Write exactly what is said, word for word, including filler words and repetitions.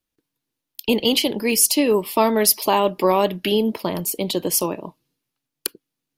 In ancient Greece too, farmers ploughed broad bean plants into the soil.